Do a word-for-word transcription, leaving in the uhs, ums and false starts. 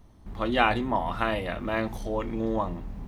เพราะยาที่หมอให้อ่ะแม่งโคตรง่วง